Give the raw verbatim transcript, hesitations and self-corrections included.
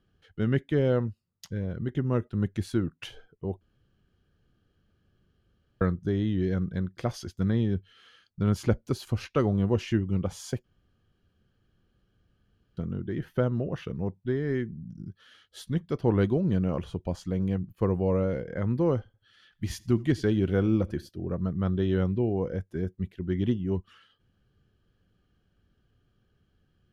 Men mycket, eh, mycket mörkt och mycket surt. Och det är ju en, en klassisk. Den är ju, när den släpptes första gången var tjugohundrasex. Nu. Det är fem år sedan och det är snyggt att hålla igång en öl så pass länge för att vara ändå, visst Dugges är ju relativt stora men, men det är ju ändå ett, ett mikrobryggeri och